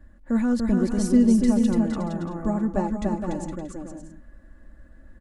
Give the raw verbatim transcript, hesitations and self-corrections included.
Her husband, with a soothing touch on her arm, brought her back to the present.